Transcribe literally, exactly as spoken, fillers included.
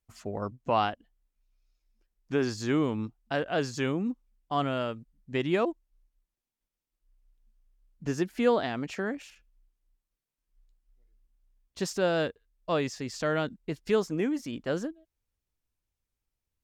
before, but the zoom, a, a zoom on a video, does it feel amateurish? Just a, oh, so you start on, it feels newsy, doesn't it?